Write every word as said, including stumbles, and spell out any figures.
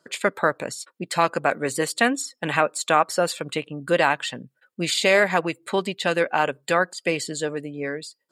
for purpose. We talk about resistance and how it stops us from taking good action. We share how we've pulled each other out of dark spaces over the years,